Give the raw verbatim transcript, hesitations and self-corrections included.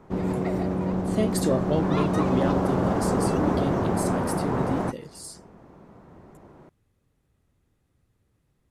Thanks to our augmented reality glasses, we gain insights to the details.